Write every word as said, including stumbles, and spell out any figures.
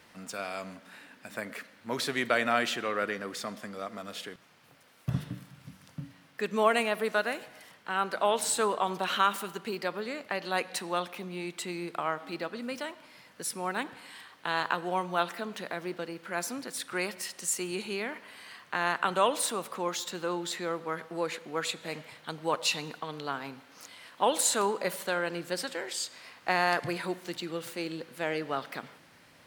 And um, I think most of you by now should already know something of that ministry. Good morning, everybody. And also on behalf of the P W, I'd like to welcome you to our P W meeting this morning. Uh, a warm welcome to everybody present. It's great to see you here. Uh, and also, of course, to those who are wor- wor- worshipping and watching online. Also, if there are any visitors, uh, we hope that you will feel very welcome.